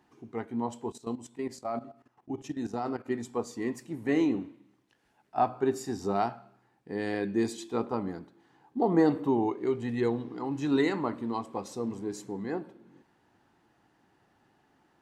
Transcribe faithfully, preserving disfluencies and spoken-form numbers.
para que nós possamos, quem sabe, utilizar naqueles pacientes que venham a precisar é, deste tratamento. Momento, eu diria, um, é um dilema que nós passamos nesse momento,